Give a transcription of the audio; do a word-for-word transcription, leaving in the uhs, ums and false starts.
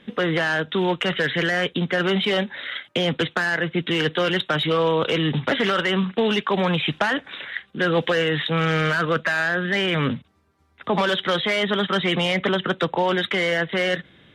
pues ya tuvo que hacerse la intervención eh, pues para restituir todo el espacio, el pues el orden público municipal. Luego pues mmm, agotadas de como los procesos, los procedimientos, los protocolos que debe hacer